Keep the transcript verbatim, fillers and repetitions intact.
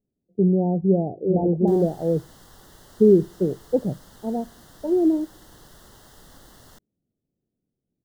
Ich bin ja hier eher ja, Seele aus Tee. So, okay. Aber sagen wir mal,